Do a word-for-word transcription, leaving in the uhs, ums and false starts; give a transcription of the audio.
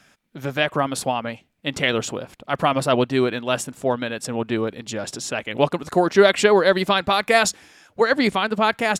Vivek Ramaswamy and Taylor Swift. I promise I will do it in less than four minutes, and we'll do it in just a second. Welcome to the Court Truax Show, wherever you find podcasts, wherever you find the podcast